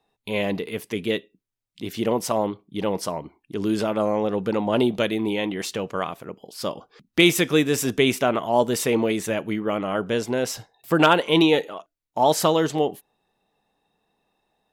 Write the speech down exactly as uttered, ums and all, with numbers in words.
And if they get, if you don't sell them, you don't sell them. You lose out on a little bit of money, but in the end, you're still profitable. So basically, this is based on all the same ways that we run our business. For not any, all sellers won't